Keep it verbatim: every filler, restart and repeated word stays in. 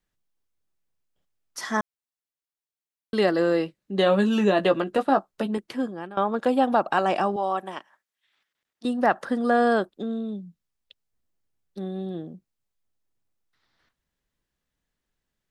ใช่ เหลือเลย เดี๋ยวมันเหลือ เดี๋ยวมันก็แบบไปนึกถึงอะเนาะ มันก็ยังแบบอาลัยอาวรณ์อะ ยิ่งแบบเพิ่งเลิก อืม อืม